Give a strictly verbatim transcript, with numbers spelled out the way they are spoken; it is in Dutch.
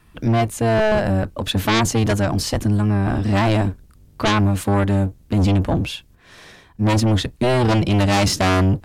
met uh, observatie dat er ontzettend lange rijen kwamen voor de benzinepomps. Mensen moesten uren in de rij staan